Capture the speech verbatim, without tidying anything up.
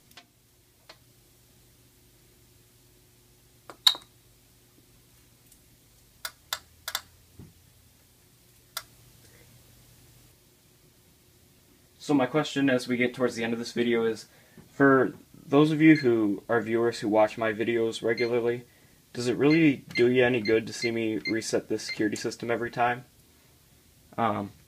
So my question as we get towards the end of this video is, for those of you who are viewers who watch my videos regularly, does it really do you any good to see me reset this security system every time? Um,